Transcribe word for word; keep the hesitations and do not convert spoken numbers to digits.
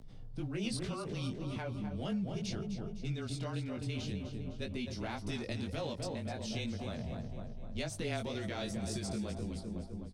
The Rays currently have one pitcher in their starting rotation that they drafted and developed, and that's Shane McClanahan. Yes, they have other guys in the system like the